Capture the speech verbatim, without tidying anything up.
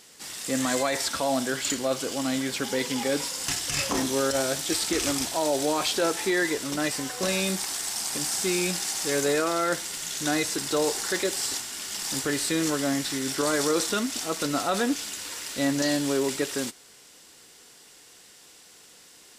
in my wife's colander. She loves it when I use her baking goods. And we're uh, just getting them all washed up here, getting them nice and clean. You can see, there they are, nice adult crickets. And pretty soon we're going to dry roast them up in the oven, and then we will get them